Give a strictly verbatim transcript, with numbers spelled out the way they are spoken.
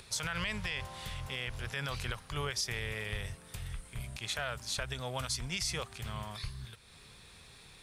Personalmente eh, pretendo que los clubes eh, que ya, ya tengo buenos indicios, que no